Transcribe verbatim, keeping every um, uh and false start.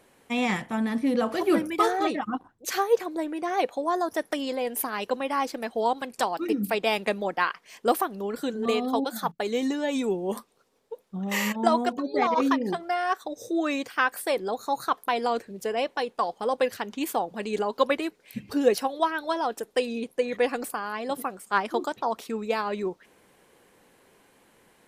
ไงอ่ะตอนนั้นคือเราก็ทำหยุดปึ๊กอะไรไม่ได้เลยเหรอใช่ทำอะไรไม่ได้เพราะว่าเราจะตีเลนซ้ายก็ไม่ได้ใช่ไหมเพราะว่ามันจอดอืมติดไฟแดงกันหมดอะแล้วฝั่งนู้นคือเลนเขาก็ขับไปเรื่อยๆอยู่ อ๋อเราก็ต้อเข้าใจงรอได้อยู่คันข้างหน้าเขาคุยทักเสร็จแล้วเขาขับไปเราถึงจะได้ไปต่อเพราะเราเป็นคันที่สองพอดีเราก็ไม่ได้เผื่อช่องว่างว่าเราจะตีตีไปทางซ้ายแล้วฝั่งซ้ายเขาก็ต่อคิวยาวอยู่